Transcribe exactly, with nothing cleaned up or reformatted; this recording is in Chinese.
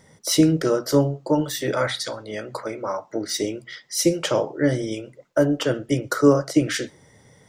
清德宗光绪二十九年癸卯补行辛丑壬寅恩正并科进士。